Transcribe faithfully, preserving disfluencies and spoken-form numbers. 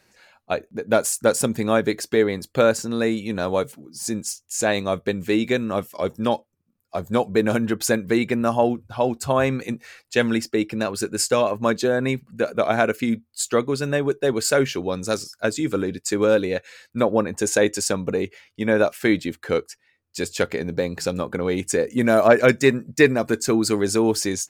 I, that's that's something I've experienced personally. You know, I've since saying I've been vegan, I've I've not I've not been one hundred percent vegan the whole whole time. In generally speaking, that was at the start of my journey that, that I had a few struggles, and they were they were social ones, as as you've alluded to earlier. Not wanting to say to somebody, you know, that food you've cooked, just chuck it in the bin because I'm not going to eat it. You know, I, I didn't didn't have the tools or resources